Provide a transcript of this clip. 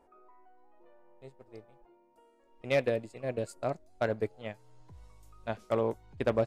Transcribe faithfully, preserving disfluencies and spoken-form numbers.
Ini seperti ini. Ini ada di sini ada start, ada backnya. Nah, kalau kita bahas